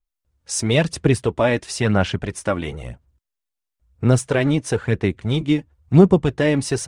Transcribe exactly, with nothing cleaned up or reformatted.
Смерть приступает все наши представления. На страницах этой книги мы попытаемся